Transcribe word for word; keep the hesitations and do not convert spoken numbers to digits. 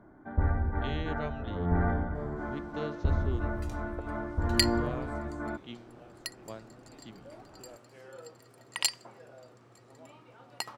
A. Ramli, Victor Sassoon, Chua Kim Wan Kim.